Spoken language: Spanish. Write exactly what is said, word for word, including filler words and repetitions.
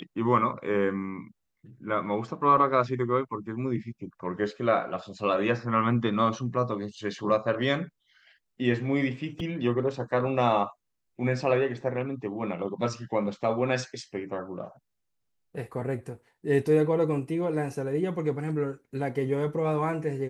Y bueno, em, la- me gusta probar a cada sitio que voy porque es muy difícil, porque es que la- las ensaladillas generalmente no es un plato que se suele hacer bien y es muy difícil, yo creo, sacar una, una ensaladilla que esté realmente buena. Lo que pasa es que cuando está buena es espectacular. Es correcto. Eh, Estoy de acuerdo contigo. La ensaladilla, porque por ejemplo, la que yo he probado antes